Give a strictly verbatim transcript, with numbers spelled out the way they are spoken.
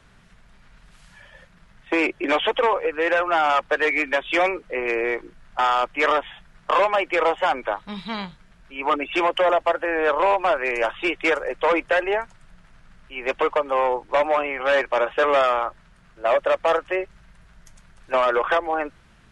Sí, y nosotros era una peregrinación eh, a tierras, Roma y Tierra Santa. Uh-huh. Y bueno, hicimos toda la parte de Roma, de Asís, tierra, toda Italia, y después cuando vamos a Israel para hacer la, la otra parte, nos alojamos en